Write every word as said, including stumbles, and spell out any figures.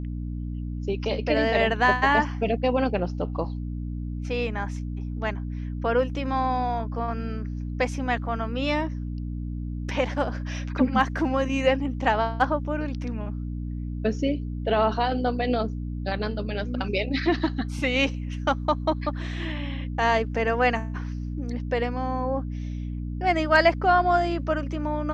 Sí, que, pero de verdad... Pero qué bueno que nos tocó. Sí, no, sí. Bueno, por último, con pésima economía, pero con más comodidad en el trabajo, por último. Pues sí, trabajando menos, ganando menos también. Sí. Ay, pero bueno, esperemos... Bueno, igual es cómodo y por último uno